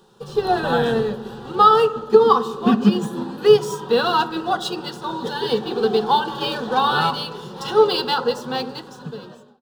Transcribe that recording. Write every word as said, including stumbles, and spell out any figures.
My gosh, what is this, Bill? I've been watching this all day. People have been on here riding. Tell me about this magnificent beast.